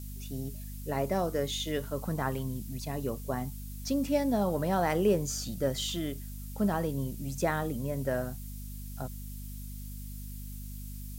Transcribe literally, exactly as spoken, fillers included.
题来到的是和昆达里尼瑜伽有关。今天呢，我们要来练习的是昆达里尼瑜伽里面的呃